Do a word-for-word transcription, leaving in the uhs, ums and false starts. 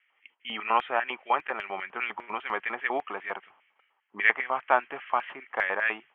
y uno no se da ni cuenta en el momento en el que uno se mete en ese bucle, ¿cierto? Mira que es bastante fácil caer ahí